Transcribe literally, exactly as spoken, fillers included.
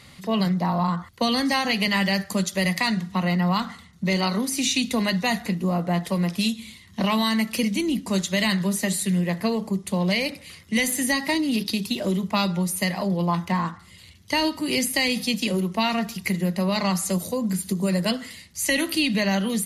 پۆڵەنداوە. پۆڵەندا ڕێگەنادات کۆچبەرەکان بپەڕێنەوە. بێلاڕووسیشی تۆمەتبار کردووە بە تۆمەتی ڕەوانەکردنی کۆچبەران بۆ سەر سنوورەکە وەکو تۆڵەیەک لە سزاکانی یەکێتی ئەوروپا بۆ سەر ئەو وڵاتە. تاوەکو ئێستا یەکێتی ئەوروپا ڕەتی کردوێتەوە ڕاستەوخۆ گفتوگۆ لەگەڵ سەرۆکی بێلاڕووس